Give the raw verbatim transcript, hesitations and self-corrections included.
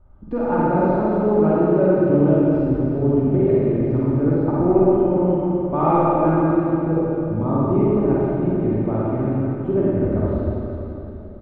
تہٕ اَرداہ ساس گوٚو رَجِندر جونل سٕنٛزِ فوجہِ بیٚیہِ اَکہِ لَٹہِ سمنٛدرس اپور تہٕ کوٚرُن پاک اٹلانٹک تہٕ مالدیو تہٕ لکشدیپ کٮ۪ن باقین ضلعن پٮ۪ٹھ قبضہٕ۔